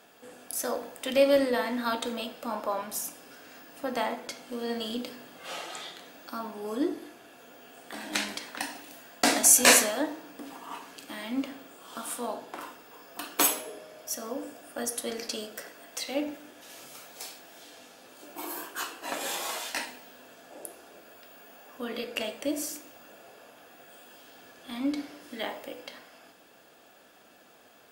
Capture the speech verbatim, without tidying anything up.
So today we'll learn how to make pom-poms. For that you will need a wool and a scissor and a fork. So first we'll take a thread hold it like this and wrap it.